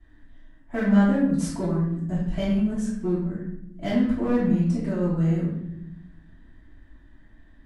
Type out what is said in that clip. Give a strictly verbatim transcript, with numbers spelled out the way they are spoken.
Her mother would scorn a penniless wooer and implore me to go away.